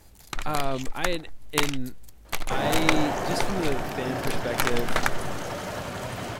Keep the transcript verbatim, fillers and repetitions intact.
Um, I in I just from the fan perspective,